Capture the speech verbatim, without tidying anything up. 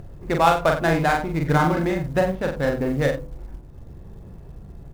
इसके बाद पटना इलाके के ग्रामीण में दहशत फैल गई है।